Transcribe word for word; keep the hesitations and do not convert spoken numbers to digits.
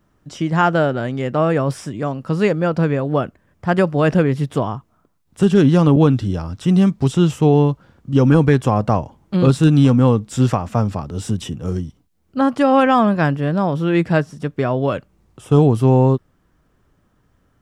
其他的人也都有使用，可是也没有特别问，他就不会特别去抓。这就一样的问题啊，今天不是说有没有被抓到、嗯、而是你有没有知法犯法的事情而已。那就会让人感觉，那我是不是一开始就不要问？所以我说